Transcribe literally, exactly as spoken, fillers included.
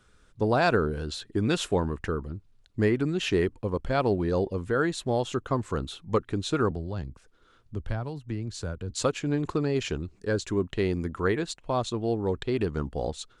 The latter is, in this form of turbine, made in the shape of a paddle wheel of very small circumference but considerable length, the paddles being set at such an inclination as to obtain the greatest possible rotative impulse